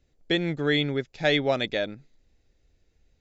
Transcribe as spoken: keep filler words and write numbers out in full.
Bin green with K one again.